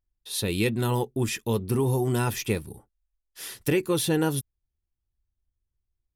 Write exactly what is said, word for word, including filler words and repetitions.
se jednalo už o druhou návštěvu. Triko se navzdory